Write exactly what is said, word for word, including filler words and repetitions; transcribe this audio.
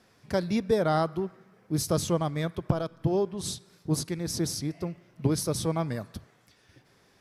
fica liberado o estacionamento para todos os que necessitam do estacionamento.